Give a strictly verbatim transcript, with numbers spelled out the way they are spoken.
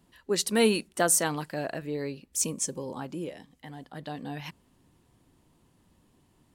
Which to me does sound like a, a very sensible idea, and I, I don't know how